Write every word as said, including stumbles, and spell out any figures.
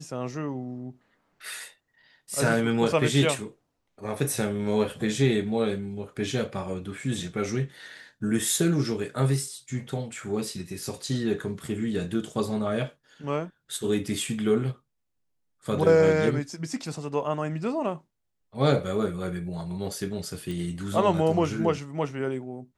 c'est un jeu où. C'est Ah, un juste pour MMORPG, s'investir. tu vois. En fait, c'est un MMORPG et moi, les MMORPG, à part euh, Dofus, j'ai pas joué. Le seul où j'aurais investi du temps, tu vois, s'il était sorti euh, comme prévu il y a deux trois ans en arrière, Ouais. ça aurait été celui de LoL, enfin de Riot Ouais, Games. mais tu sais mais tu sais qu'il va sortir dans un an et demi, deux ans là. Ouais, bah ouais, ouais, mais bon, à un moment, c'est bon, ça fait douze Ah ans non, on moi, attend le moi, je, moi, jeu. je, moi, je vais y aller, gros.